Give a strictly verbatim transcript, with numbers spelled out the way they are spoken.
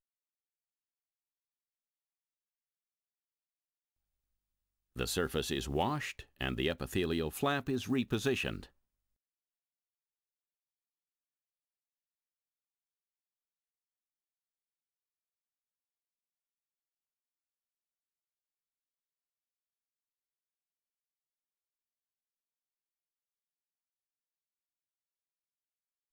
The surface is washed and the epithelial flap is repositioned.